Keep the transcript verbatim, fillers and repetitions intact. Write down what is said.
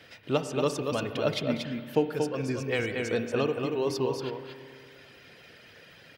lots, lots of money to actually focus on these areas. And a lot of people also